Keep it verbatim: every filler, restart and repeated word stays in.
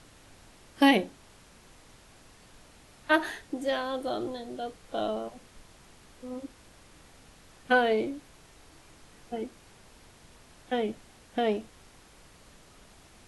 はい。あ、じゃあ残念だった。うん、はい。はい。はい。はい。